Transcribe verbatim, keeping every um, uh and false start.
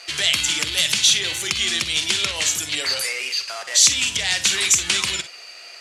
Back to your left, chill, forget it, man, you lost the mirror. She got drinks and make with